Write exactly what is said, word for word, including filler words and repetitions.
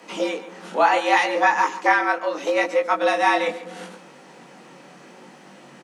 وأن يعرف أحكام الأضحية قبل ذلك.